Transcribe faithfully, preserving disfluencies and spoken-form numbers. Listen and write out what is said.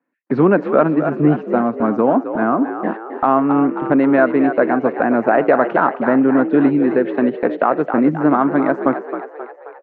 Gesundheitsfördernd ist es nicht, sagen wir es mal so. Ja. Ja. Ähm, von dem her bin ich da ganz auf deiner Seite. Aber klar, wenn du natürlich in die Selbstständigkeit startest, dann ist es am Anfang erstmal